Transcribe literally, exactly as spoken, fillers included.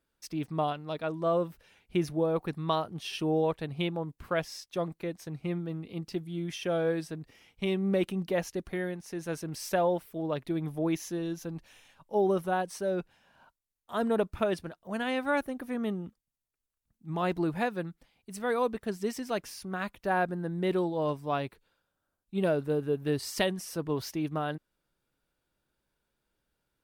Steve Martin. Like, I love his work with Martin Short and him on press junkets and him in interview shows and him making guest appearances as himself or like doing voices and all of that. So I'm not opposed, but whenever I think of him in My Blue Heaven, it's very odd because this is like smack dab in the middle of like, you know, the the, the sensible Steve Martin.